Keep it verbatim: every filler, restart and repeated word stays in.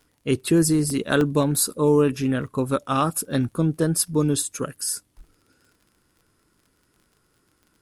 It uses the album's original cover art and contains bonus tracks.